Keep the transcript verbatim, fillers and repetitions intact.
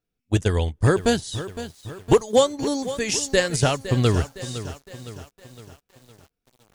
with their own purpose. But one little fish stands out from the rest.